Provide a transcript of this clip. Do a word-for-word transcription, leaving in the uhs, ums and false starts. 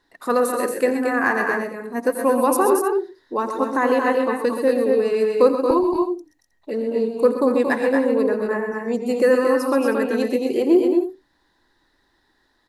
خلاص اركنها على جنب. هتفرم بصل وهتحط عليه ملح وفلفل وكركم. الكركم بيبقى حلو لما بيدي كده لون اصفر لما تيجي تتقلي.